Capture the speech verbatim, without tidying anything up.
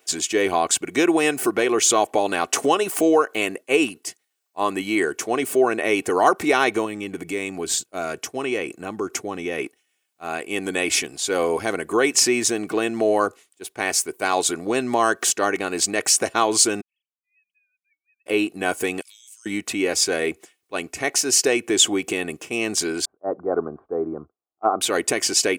Jayhawks, but a good win for Baylor softball now, twenty-four and eight on the year, twenty-four and eight. Their R P I going into the game was uh, twenty-eight, number twenty-eight uh, in the nation. So having a great season. Glenmore just passed the thousand win mark, starting on his next thousand. Eight nothing for U T S A, playing Texas State this weekend in Kansas at Getterman Stadium. Uh, I'm sorry, Texas State